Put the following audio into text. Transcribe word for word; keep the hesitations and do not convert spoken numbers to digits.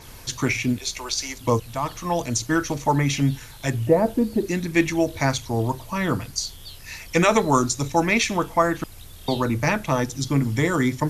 Christian is to receive both doctrinal and spiritual formation adapted to individual pastoral requirements. In other words, the formation required for already baptized is going to vary from